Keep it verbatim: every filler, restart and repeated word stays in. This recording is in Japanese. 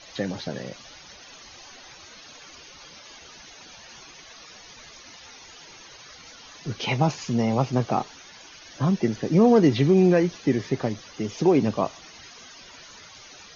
ちゃいましたね。受けますね。まずなんか、なんていうんですか、今まで自分が生きてる世界ってすごいなんか、